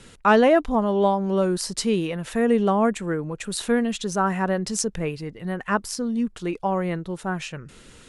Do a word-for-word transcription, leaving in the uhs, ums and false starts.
I lay upon a long, low settee in a fairly large room which was furnished as I had anticipated in an absolutely oriental fashion.